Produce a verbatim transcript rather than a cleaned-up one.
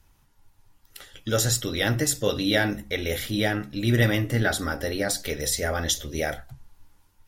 Los estudiantes podían elegían libremente las materias que deseaban estudiar.